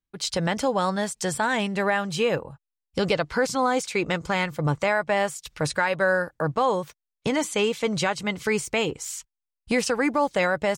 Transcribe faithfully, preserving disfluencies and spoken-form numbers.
to mental wellness designed around you. You'll get a personalized treatment plan from a therapist, prescriber, or both in a safe and judgment-free space. Your Cerebral therapist